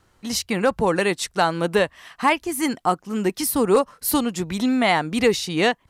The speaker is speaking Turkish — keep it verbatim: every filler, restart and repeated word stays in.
İlişkin raporlar açıklanmadı. Herkesin aklındaki soru sonucu bilinmeyen bir aşıyı